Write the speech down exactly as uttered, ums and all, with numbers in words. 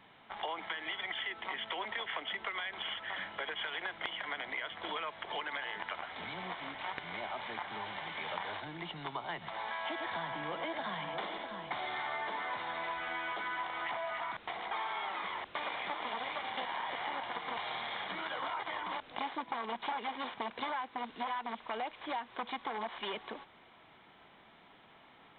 Und mein Lieblingslied ist Don't You von Simple Minds, weil das erinnert mich an meinen ersten Urlaub ohne meine Eltern. Mehr Musik, mehr Abwechslung mit ihrer persönlichen Nummer eins. Hitradio L drei. Pjesma izvrsne privatne i javnih kolekcija po čitavom svijetu.